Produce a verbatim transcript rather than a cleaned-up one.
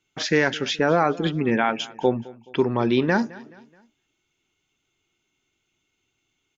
ser associada a altres minerals, com turmalina,